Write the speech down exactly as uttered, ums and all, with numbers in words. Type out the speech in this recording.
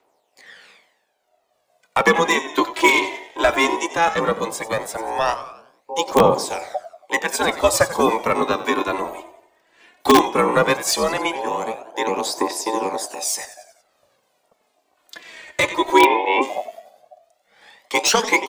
Abbiamo detto che la vendita è una conseguenza, ma di cosa? Le persone cosa comprano davvero da noi? Comprano una versione migliore di loro stessi, di loro stesse. Ecco quindi che ciò che